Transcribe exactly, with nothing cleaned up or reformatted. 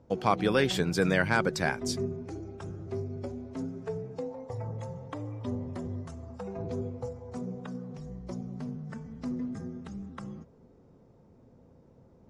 populations in their habitats.